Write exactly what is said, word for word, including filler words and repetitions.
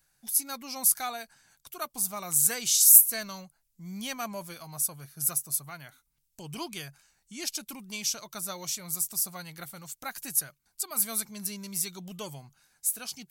U C na dużą skalę, która pozwala zejść z ceną, nie ma mowy o masowych zastosowaniach. Po drugie, jeszcze trudniejsze okazało się zastosowanie grafenu w praktyce, co ma związek między innymi z jego budową. Strasznie